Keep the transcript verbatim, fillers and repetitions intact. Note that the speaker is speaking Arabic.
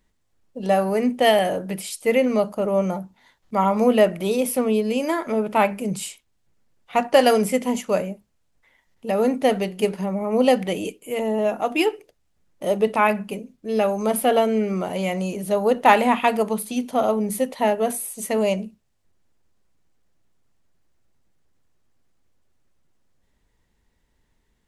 لو انت بتشتري المكرونة معمولة بدقيق سميلينا ما بتعجنش، حتى لو نسيتها شوية. لو انت بتجيبها معمولة بدقيق آه، ابيض، آه، بتعجن. لو مثلا يعني زودت عليها حاجة بسيطة او نسيتها بس ثواني.